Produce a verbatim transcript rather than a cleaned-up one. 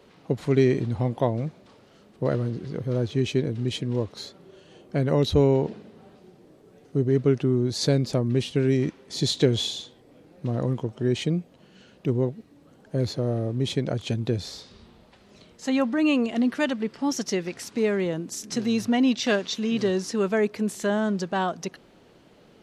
hopefully in Hong Kong for evangelization and mission works. And also we'll be able to send some missionary sisters, my own congregation, to work as uh, mission agendas. So you're bringing an incredibly positive experience to these many church leaders who are very concerned about